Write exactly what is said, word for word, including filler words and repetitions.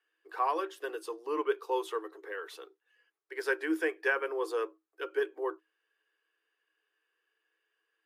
in college, then it's a little bit closer of a comparison. Because I do think Devin was a, a bit more